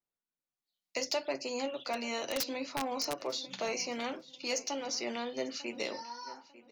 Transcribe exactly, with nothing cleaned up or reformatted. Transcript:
Esta pequeña localidad es muy famosa por su tradicional Fiesta Nacional del Fideo.